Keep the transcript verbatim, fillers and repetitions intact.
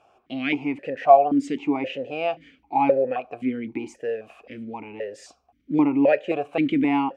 I have control in the situation here, I will make the very best of, of what it is. What I'd like you to think about